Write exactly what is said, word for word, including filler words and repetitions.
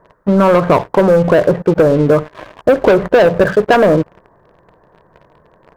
non lo so, comunque è stupendo, e questo è perfettamente